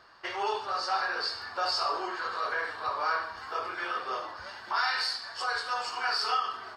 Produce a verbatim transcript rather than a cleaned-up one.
em outras áreas da saúde, através do trabalho da primeira-dama. Mas só estamos começando.